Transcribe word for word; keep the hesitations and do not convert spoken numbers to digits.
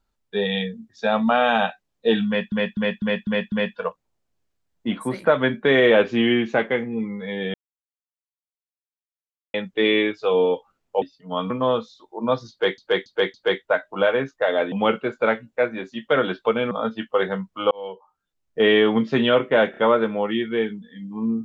de- se llama el Met, Met, Met, Met, Met, Metro. Y Sí. justamente así sacan eh, gentes o, o unos, unos espe- espe- espe- espectaculares, cagadísimos, muertes trágicas y así, pero les ponen, ¿no? Así, por ejemplo, eh, un señor que acaba de morir en, en un